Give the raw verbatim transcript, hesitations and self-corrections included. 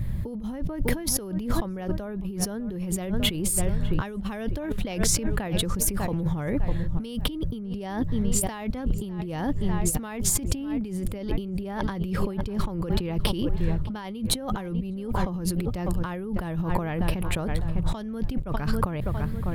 উভয় পক্ষই সৌদি সম্ৰাটৰ ভিজন দুহেজাৰ ত্ৰিশ আৰু ভাৰতৰ flagship কাৰ্যসূচীসমূহৰ make in India, startup India, smart city, digital India আদি সৈতে সংগতি ৰাখি বাণিজ্য আৰু বিনিয়োগ সহযোগিতাক আৰু গাঢ় কৰাৰ ক্ষেত্ৰত সন্মতি প্ৰকাশ কৰে।